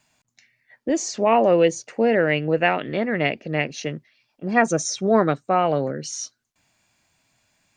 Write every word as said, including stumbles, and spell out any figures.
This swallow is twittering without an internet connection and has a swarm of followers.